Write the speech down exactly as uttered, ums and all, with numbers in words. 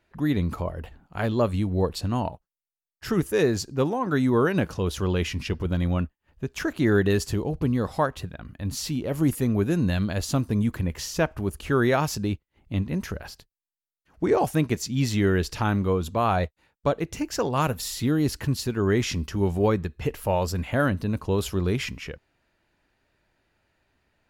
Greeting card. I love you, warts and all. Truth is, the longer you are in a close relationship with anyone, the trickier it is to open your heart to them and see everything within them as something you can accept with curiosity and interest. We all think it's easier as time goes by, but it takes a lot of serious consideration to avoid the pitfalls inherent in a close relationship.